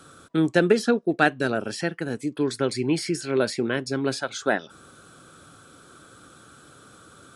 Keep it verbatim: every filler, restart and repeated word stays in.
També s'ha ocupat de la recerca de títols dels inicis relacionats amb la sarsuela.